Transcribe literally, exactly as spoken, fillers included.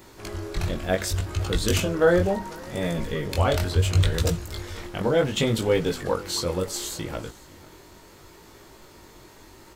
an X position variable and a Y position variable. And we're going to have to change the way this works. So let's see how to